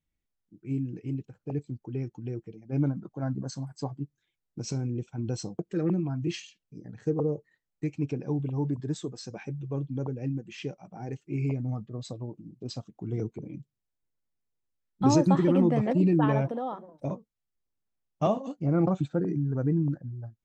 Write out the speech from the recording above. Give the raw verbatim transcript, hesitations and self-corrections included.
ايه ال- ايه اللي بتختلف من كليه لكليه وكده. يعني دايما لما بيكون عندي مثلا واحد صاحبي مثلا اللي في هندسه، حتى لو انا ما عنديش يعني خبره تكنيكال قوي باللي هو بيدرسه، بس بحب برضه باب العلم بالشيء، ابقى عارف ايه هي نوع الدراسه اللي هو بيدرسها في الكليه وكده يعني. اه بالذات انت صح كمان جدا، وضحتي لازم لي تبقى ال- على اطلاع. اه اه آه، يعني انا بعرف الفرق اللي ما بين